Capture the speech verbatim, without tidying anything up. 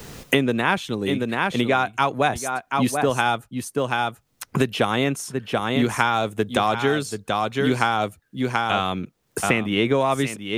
in the National League. In the National and you got out west. You, got out you west. still have you still have the Giants. The Giants. You have the Dodgers. Have the Dodgers. You have you have um, San Diego, obviously. San Diego.